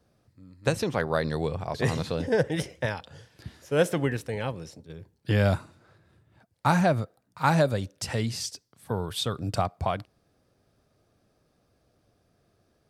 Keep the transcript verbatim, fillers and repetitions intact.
Mm-hmm. That seems like right in your wheelhouse, honestly. Yeah. So that's the weirdest thing I've listened to. Yeah. I have I have a taste for certain type pod.